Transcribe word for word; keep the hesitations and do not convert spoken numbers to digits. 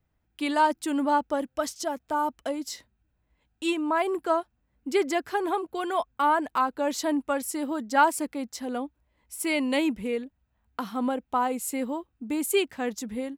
किला चुनबा पर पश्चाताप अछि, ई मानि कऽ जे जखन हम कोनो आन आकर्षण पर सेहो जा सकैत छलहुँ से नहि भेल आ हमर पाइ सेहो बेसी खर्च भेल।